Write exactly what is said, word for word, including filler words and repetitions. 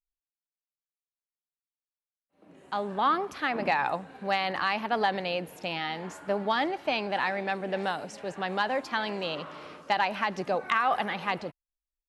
A long time ago, when I had a lemonade stand, the one thing that I remember the most was my mother telling me that I had to go out and I had to